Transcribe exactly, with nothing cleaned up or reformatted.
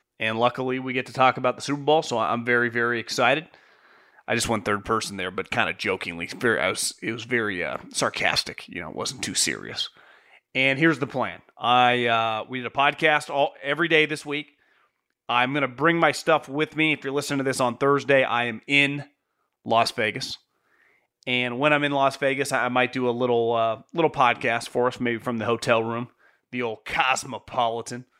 And luckily, we get to talk about the Super Bowl, so I'm very, very excited. I just went third person there, but kind of jokingly. Very, I was, it was very uh, sarcastic. You know, it wasn't too serious. And here's the plan. I uh, we did a podcast all every day this week. I'm going to bring my stuff with me. If you're listening to this on Thursday, I am in Las Vegas. And when I'm in Las Vegas, I might do a little uh, little podcast for us, maybe from the hotel room, the old Cosmopolitan.